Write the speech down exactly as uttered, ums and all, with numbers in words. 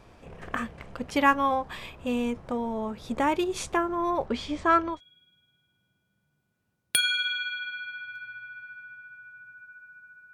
あ、こちらの、えっと、左下の牛さんの